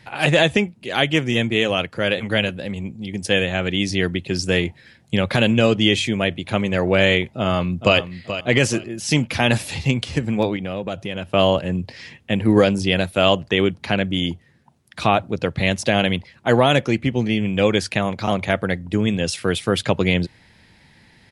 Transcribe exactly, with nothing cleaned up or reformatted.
I, I think I give the N B A a lot of credit. And granted, I mean, you can say they have it easier because they, you know, kind of know the issue might be coming their way. Um, but, um, but I guess but, it, it seemed kind of fitting given what we know about the N F L and, and who runs the N F L, that they would kind of be caught with their pants down. I mean, ironically, people didn't even notice Colin, Colin Kaepernick doing this for his first couple games